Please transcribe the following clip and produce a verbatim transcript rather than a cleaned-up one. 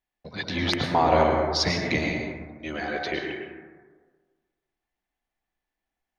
had used the motto, same game, new attitude.